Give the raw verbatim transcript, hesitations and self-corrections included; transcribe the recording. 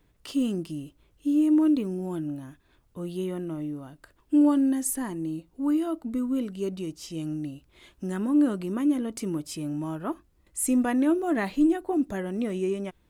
Kingi, yie mondo ing'uon ng'a? Oyieyo noywak. Ng'uonna sani, wiya ok bi wil gi odiechieng'ni. Ng'ama ong'eyo gima nyalo timo chieng' moro? Simba ne omor ahinya kuom paro ni Oyieyo nya